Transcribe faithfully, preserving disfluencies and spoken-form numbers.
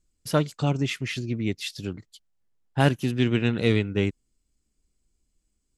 Sanki kardeşmişiz gibi yetiştirildik. Herkes birbirinin evindeydi.